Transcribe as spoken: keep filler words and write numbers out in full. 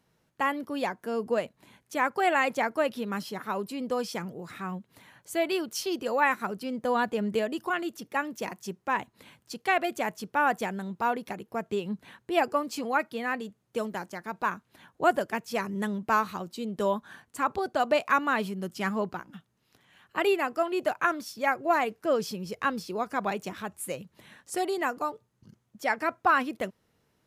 等几啊个月，食过来食过去嘛是孝俊都上有效。所以你有试着我的孝俊刀啊，对毋对？你看你一工食一摆，一摆要食一包啊，食两包，你家己决定。比如讲，像我今仔日中昼食较饱，我着甲食两包孝俊刀，差不多要暗仔的时阵，着真好放啊。啊，你若讲你着暗时啊，我的个性是暗时我较无爱食较济，所以你若讲食较饱迄顿。